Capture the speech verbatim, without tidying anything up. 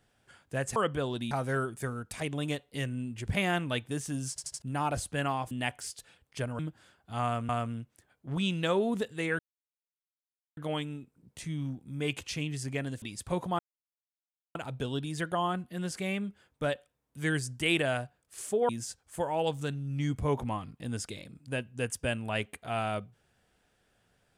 That's her ability. How they're they're titling it in Japan. Like, this is not a spinoff next generation. Um, um, we know that they are going to make changes again in the these Pokemon abilities are gone in this game, but there's data for these for all of the new Pokemon in this game that that's been like uh